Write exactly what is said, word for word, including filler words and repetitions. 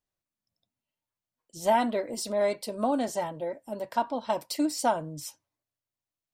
Zander is married to Mona Zander and the couple have two sons.